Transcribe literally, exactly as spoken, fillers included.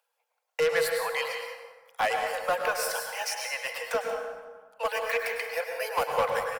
MS धोनीले आइपिएलबाट सन्यास लिएदेखि त मलाई क्रिकेट हेर्नै मन पर्दैन।